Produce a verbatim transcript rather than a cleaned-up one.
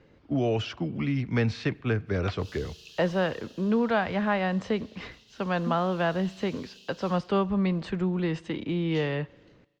uoverskuelige, men simple hverdagsopgave? Altså, nu der, jeg har jeg en ting, som er en meget hverdagsting, som har stået på min to-do-liste i, øh,